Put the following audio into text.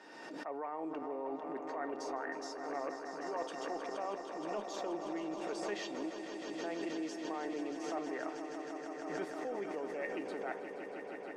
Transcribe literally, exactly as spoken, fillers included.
around the world with climate science. Now, you are to talk about not so green precision, manganese mining in Zambia. Before we go there into that,